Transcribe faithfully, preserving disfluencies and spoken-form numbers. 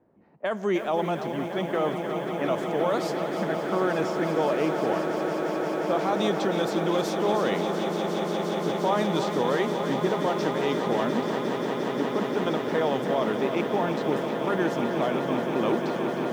Every element you think of in a forest can occur in a single acorn. So how do you turn this into a story? To find the story, you get a bunch of acorns, you put them in a pail of water. The acorns with critters inside of them float.